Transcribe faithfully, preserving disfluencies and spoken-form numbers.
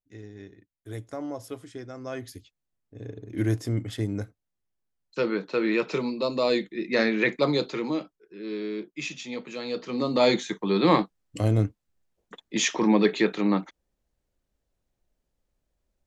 e, reklam masrafı şeyden daha yüksek. E, üretim şeyinden. Tabii tabii yatırımdan daha yük- yani reklam yatırımı e, iş için yapacağın yatırımdan daha yüksek oluyor değil mi? Aynen. İş kurmadaki yatırımdan.